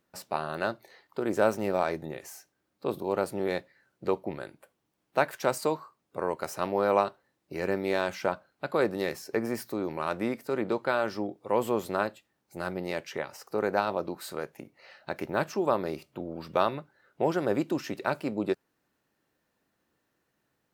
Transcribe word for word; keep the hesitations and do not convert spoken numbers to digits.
z Pána, ktorý zaznieva aj dnes. To zdôrazňuje dokument. Tak v časoch proroka Samuela, Jeremiáša, ako aj dnes existujú mladí, ktorí dokážu rozoznať znamenia čias, ktoré dáva Duch Svätý. A keď načúvame ich túžbam, môžeme vytušiť, aký bude